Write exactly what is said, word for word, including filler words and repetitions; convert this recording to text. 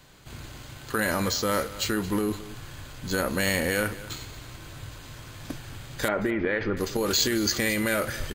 Print on the side, True Blue, Jumpman Air. Caught these actually before the shoes came out.